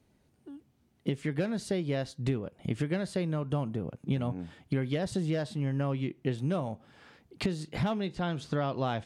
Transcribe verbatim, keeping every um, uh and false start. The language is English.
if you're going to say yes, do it. If you're going to say no, don't do it. You know, mm-hmm. your yes is yes and your no is no. Because how many times throughout life